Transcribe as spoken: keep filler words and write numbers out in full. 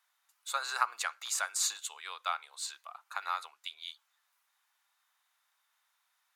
算是他们讲第三次左右的大牛市吧，看他怎么定义。